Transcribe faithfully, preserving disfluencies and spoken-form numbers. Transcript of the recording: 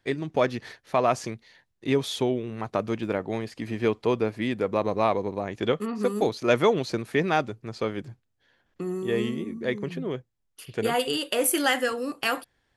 Ele não pode falar assim, eu sou um matador de dragões que viveu toda a vida, blá blá blá blá blá, blá, entendeu? Você, pô, Uhum. você level um, você não fez nada na sua vida. E aí, aí Hum. continua, E entendeu? aí, esse level um é o